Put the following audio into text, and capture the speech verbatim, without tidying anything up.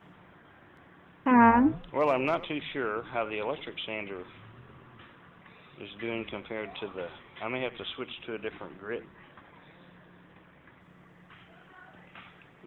Huh? Well, I'm not too sure how the electric sander is doing compared to the... I may have to switch to a different grit.